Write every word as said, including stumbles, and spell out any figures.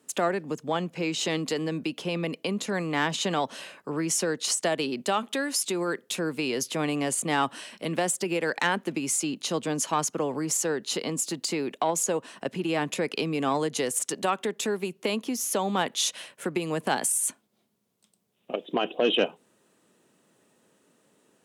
started with one patient and then became an international research study. Doctor Stuart Turvey is joining us now, investigator at the B C Children's Hospital Research Institute, also a pediatric immunologist. Doctor Turvey, thank you so much for being with us. Oh, it's my pleasure.